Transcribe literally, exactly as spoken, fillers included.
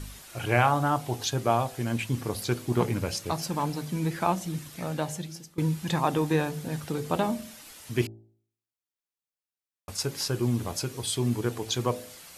reálná potřeba finančních prostředků do investic. A co vám zatím vychází? Dá se říct aspoň řádově, jak to vypadá? dvacet sedm dvacet osm bude potřeba